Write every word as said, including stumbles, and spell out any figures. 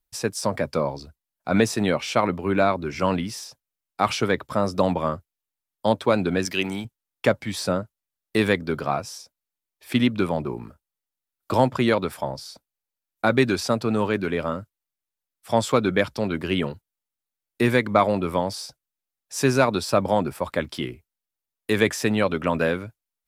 sept cent quatorze, à Messeigneurs Charles Brulard de Genlis, archevêque prince d'Embrun, Antoine de Mesgrigny, capucin, évêque de Grasse, Philippe de Vendôme, grand prieur de France, abbé de Saint-Honoré de Lérins, François de Berton de Grillon, évêque baron de Vence, César de Sabran de Forcalquier, évêque seigneur de Glandève,